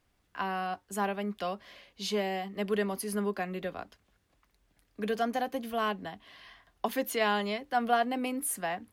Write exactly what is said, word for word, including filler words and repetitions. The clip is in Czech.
a zároveň to, že nebude moci znovu kandidovat. Kdo tam teda teď vládne? Oficiálně tam vládne Ming Swe,